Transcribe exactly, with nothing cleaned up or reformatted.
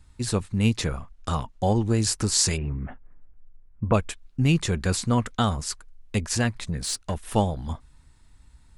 laws of nature are always the same. But nature does not ask exactness of form.